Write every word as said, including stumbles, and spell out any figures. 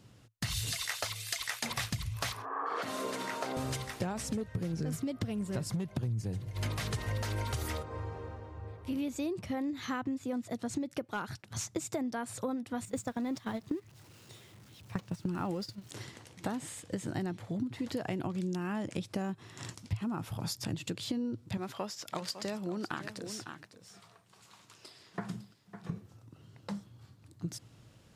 Das Mitbringsel. Das Mitbringsel. Das Mitbringsel. Wie wir sehen können, haben Sie uns etwas mitgebracht. Was ist denn das und was ist darin enthalten? Ich packe das mal aus. Das ist in einer Probentüte ein original echter Permafrost. Ein Stückchen Permafrost aus Frost der Hohen Arktis. Und